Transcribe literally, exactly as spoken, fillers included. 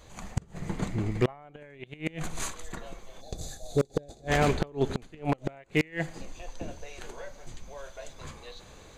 The blind area here. Put that down, total concealment back here.